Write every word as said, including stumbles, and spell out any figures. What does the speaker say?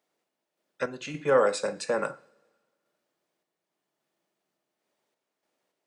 and the G P R S antenna.